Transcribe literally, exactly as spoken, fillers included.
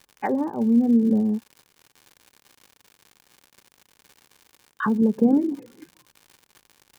قالها او من الحبل كامل